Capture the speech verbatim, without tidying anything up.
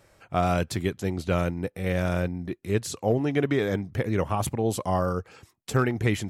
uh, to get things done. And it's only going to be, and you know, hospitals are turning patients